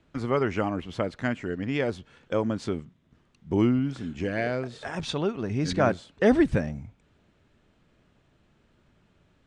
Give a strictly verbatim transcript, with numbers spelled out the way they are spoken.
of other genres besides country. I mean, he has elements of blues and jazz. Absolutely. He's got his everything.